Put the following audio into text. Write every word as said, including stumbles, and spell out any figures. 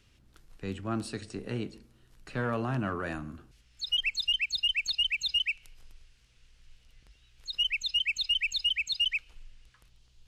Page one sixty-eight, Carolina wren.